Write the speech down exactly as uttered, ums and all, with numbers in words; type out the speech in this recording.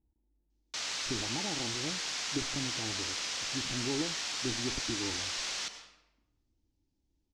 Si la mare rosa, ves que no calgués, qui s'engola, ves i espigola.